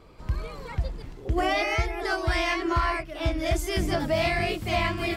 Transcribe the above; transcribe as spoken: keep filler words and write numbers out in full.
We're the Landmark, and this is the Berry Family